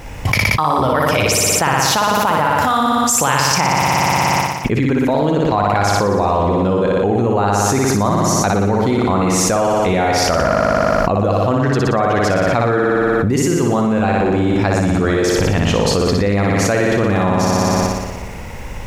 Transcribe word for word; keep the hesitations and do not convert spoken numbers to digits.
all lowercase. That's shopify.com slash tech. If you've been following the podcast for a while, you'll know that over the last six months, I've been working on a self-A I startup. Of the hundreds of projects I've covered, this is the one that I believe has the greatest potential. So today I'm excited to announce